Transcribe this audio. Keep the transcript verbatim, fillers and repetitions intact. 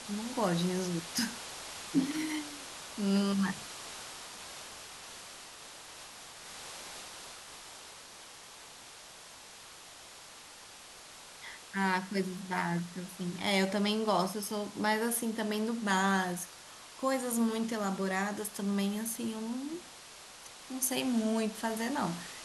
Não gosto de risoto. Hum, Ah, coisas básicas, assim. É, eu também gosto, eu sou, mas assim, também do básico. Coisas muito elaboradas também, assim, eu não, não sei muito fazer, não.